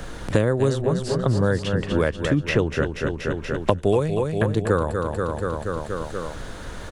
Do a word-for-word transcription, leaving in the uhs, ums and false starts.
There was once a merchant who had two children, a boy and a girl.